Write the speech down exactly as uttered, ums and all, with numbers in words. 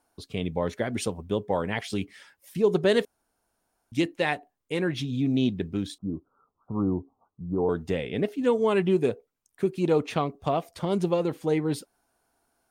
those candy bars, grab yourself a Built Bar and actually feel the benefit. Get that energy you need to boost you through your day. And if you don't want to do the cookie dough chunk puff, tons of other flavors